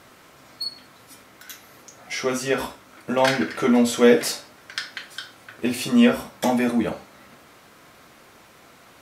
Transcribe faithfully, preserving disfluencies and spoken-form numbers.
choisir l'angle que l'on souhaite et finir en verrouillant.